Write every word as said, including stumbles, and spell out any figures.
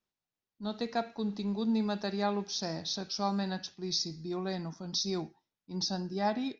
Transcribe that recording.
No té cap contingut ni material obscè, sexualment explícit, violent, ofensiu, incendiari